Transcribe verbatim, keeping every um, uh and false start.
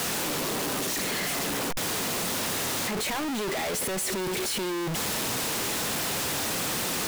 I challenge you guys this week to